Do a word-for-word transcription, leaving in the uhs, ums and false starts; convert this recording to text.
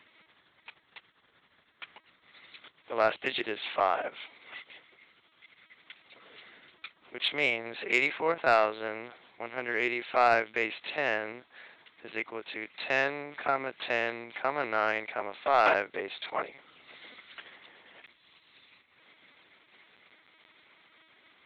The last digit is five, which means eighty-four thousand one hundred eighty-five base ten is equal to ten comma ten comma nine comma five base twenty.